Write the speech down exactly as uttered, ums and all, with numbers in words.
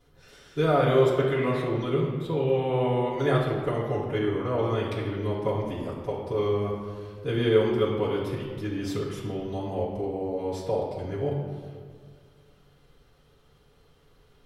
Det er jo spekulasjoner rundt, og, men jeg tror ikke han kommer til å gjøre det, av den enkle grunnen at han vet at uh, det vil omtrent bare trigge de søksmålene han har på statlig nivå.